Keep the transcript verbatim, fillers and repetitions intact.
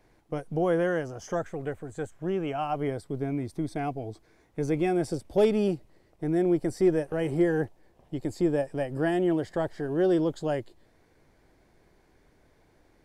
But boy, there is a structural difference that's really obvious within these two samples. Is again, this is platy, and then we can see that right here, you can see that that granular structure really looks like